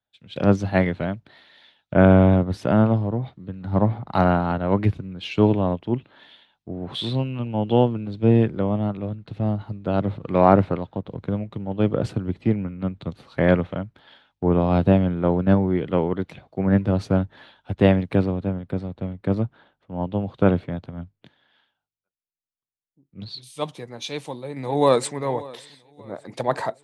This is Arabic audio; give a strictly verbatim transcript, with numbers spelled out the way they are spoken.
مش مش ألذ حاجة فاهم؟ آآ بس أنا لو هاروح بن هاروح على على وجهة إن الشغل على طول، وخصوصًا إن الموضوع بالنسبة لي لو أنا لو أنت فعلًا حد عارف لو عارف علاقات أو كده ممكن الموضوع يبقى أسهل بكتير من إن أنت تتخيّله فاهم؟ ولو هتعمل لو ناوي لو ورّيت الحكومة إن أنت مثلًا هتعمل كذا وهتعمل كذا وهتعمل كذا، فالموضوع مختلف يعني تمامًا. بس. بالضبط، يعني أنا شايف والله إن هو اسمه دوّة، أنت معاك حق.